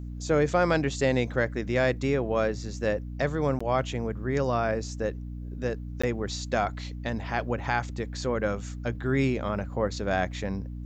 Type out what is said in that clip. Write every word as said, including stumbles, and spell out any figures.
So if I'm understanding correctly, the idea was is that everyone watching would realize that that they were stuck and ha- would have to sort of agree on a course of action,